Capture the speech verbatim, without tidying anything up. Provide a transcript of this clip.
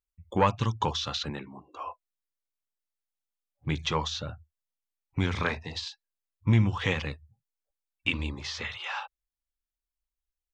cuatro cosas en el mundo: mi choza, mis redes, mi mujer y mi miseria.